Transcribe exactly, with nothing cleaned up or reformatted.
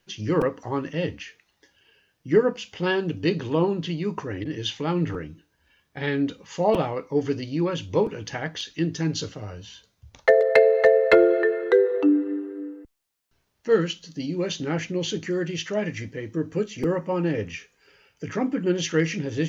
Europe on edge. Europe's planned big loan to Ukraine is floundering, and fallout over the U S boat attacks intensifies. First, the U S National Security Strategy paper puts Europe on edge. The Trump administration has issued